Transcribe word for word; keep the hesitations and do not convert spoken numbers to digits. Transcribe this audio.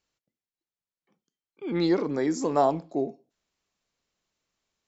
Мир наизнанку.